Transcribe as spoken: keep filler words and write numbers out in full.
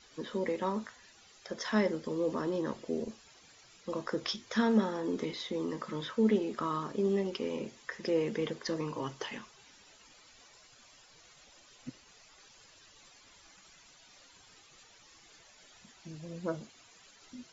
소리랑 기타 차이도 너무 많이 나고 뭔가 그 기타만 낼 수 있는 그런 소리가 있는 게 그게 매력적인 것 같아요. 음.